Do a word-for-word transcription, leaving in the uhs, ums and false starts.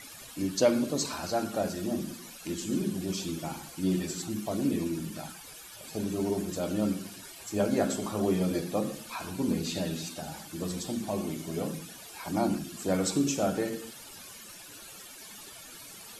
일 장부터 사 장까지는 예수님이 누구신가 이에 대해서 선포하는 내용입니다. 세부적으로 보자면 구약이 약속하고 예언했던 바로 그 메시아이시다. 이것을 선포하고 있고요. 다만 구약을 성취하되